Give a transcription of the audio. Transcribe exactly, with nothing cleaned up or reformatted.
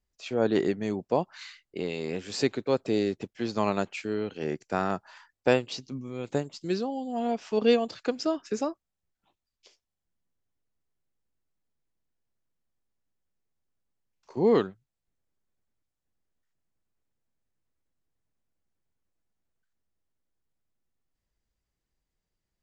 tu vas les aimer ou pas. Et je sais que toi, tu es, plus dans la nature et que tu as, une petite, euh, t'as une petite maison dans la forêt, un truc comme ça, c'est ça? Cool.